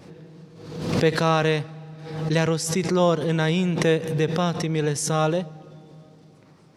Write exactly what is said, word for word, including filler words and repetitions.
pe care le-a rostit lor înainte de patimile sale,